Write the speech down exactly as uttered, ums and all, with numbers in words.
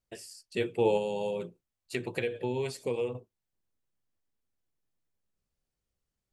Tipo, tipo Crepúsculo.